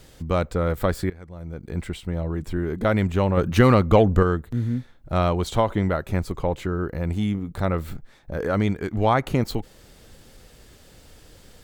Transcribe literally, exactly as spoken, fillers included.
But uh, if I see a headline that interests me, I'll read through. A guy named Jonah Jonah Goldberg mm-hmm. uh, was talking about cancel culture, and he kind of, I mean, why cancel